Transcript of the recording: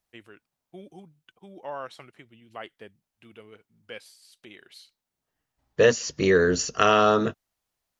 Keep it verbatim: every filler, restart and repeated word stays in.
favorite? Who who who are some of the people you like that do the best spears? Best spears. Um,